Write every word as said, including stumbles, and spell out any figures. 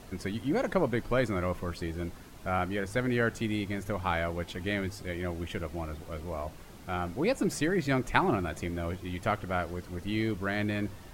And so you, you had a couple big plays in that oh four season. Um, you had a seventy-yard T D against Ohio, which again was you know we should have won as, as well. Um, we had some serious young talent on that team, though. You talked about with with you, Brandon.